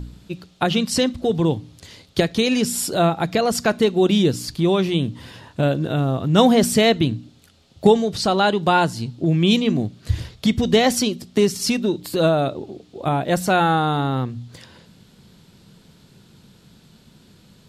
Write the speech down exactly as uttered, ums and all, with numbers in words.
a gente sempre cobrou que aqueles, uh, aquelas categorias que hoje uh, uh, não recebem como salário base o mínimo, que pudessem ter sido uh, uh, essa